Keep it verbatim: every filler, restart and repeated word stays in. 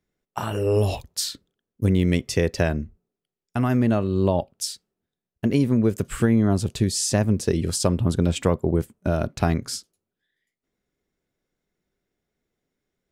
a lot when you meet tier ten. And I mean a lot. And even with the premium rounds of two seventy, you're sometimes going to struggle with uh, tanks.